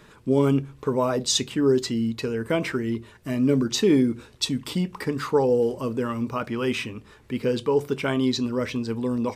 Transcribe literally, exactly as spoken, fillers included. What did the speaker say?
One, provide security to their country, and number two, to keep control of their own population, because both the Chinese and the Russians have learned the